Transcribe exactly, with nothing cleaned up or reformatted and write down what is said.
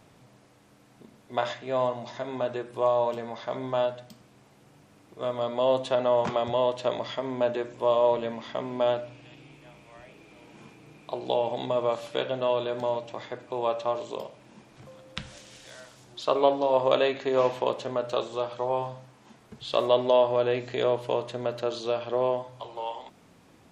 محیا محمد و آل محمد و مماتنا ممات محمد و آل محمد. اللهم وفقنا لما تحب و ترضى. صلی الله علیک یا فاطمة الزهرا، صلی الله علیک یا فاطمة الزهرا.